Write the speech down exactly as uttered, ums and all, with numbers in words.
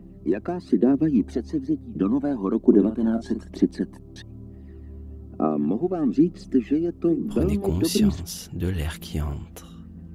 jaká si dávají předsevzetí do nového roku devatenáct set třicet tři. A mohu vám říct, že je to velmi dobrý... de l'air qui entre.